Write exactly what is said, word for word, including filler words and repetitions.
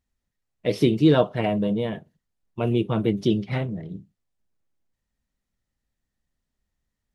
ไอ้สิ่งที่เราแพลนไปเนี่ยมันมีความเป็นจริงแค่ไหน